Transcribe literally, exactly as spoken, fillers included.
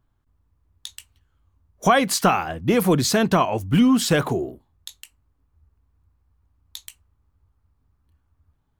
White star dey for the center of blue circle.